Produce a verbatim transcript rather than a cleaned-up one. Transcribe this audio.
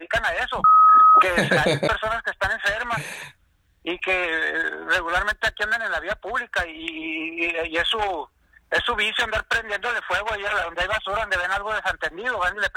dedican a eso, que hay personas que están enfermas y que regularmente aquí andan en la vía pública y, y, y es su es su vicio andar prendiéndole fuego ahí donde hay basura, donde ven algo desentendido, van y le